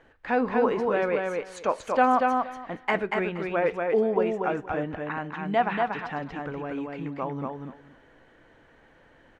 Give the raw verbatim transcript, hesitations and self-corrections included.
Cohort, Cohort is where, where it's stop-start, start, and evergreen, evergreen is where it's, where it's always, always open, open and you and never have to turn people away, you can roll them. Roll them.